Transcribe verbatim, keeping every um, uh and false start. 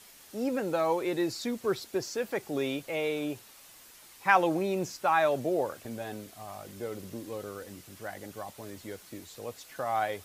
even though it is super specifically a Halloween style board. And then uh, go to the bootloader and you can drag and drop one of these U F twos. So let's try